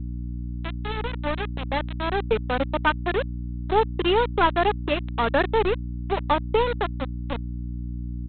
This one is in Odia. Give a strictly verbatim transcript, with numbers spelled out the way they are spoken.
ଦେବରଙ୍କ ପାଖରୁ ମୋ ପ୍ରିୟ ସ୍ୱାଦର କେକ୍ ଅର୍ଡର କରି ମୁଁ ଅତ୍ୟନ୍ତ ଖୁସି।